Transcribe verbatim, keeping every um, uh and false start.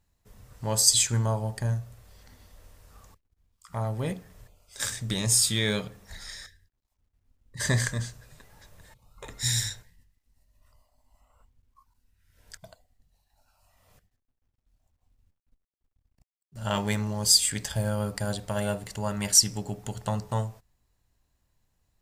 Moi aussi, je suis marocain. Ah ouais? Bien sûr. Ah oui, moi aussi, je suis très heureux car j'ai parlé avec toi. Merci beaucoup pour ton temps.